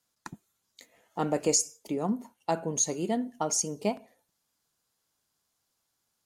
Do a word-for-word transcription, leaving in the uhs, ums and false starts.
Amb aquest triomf aconseguiren el cinquè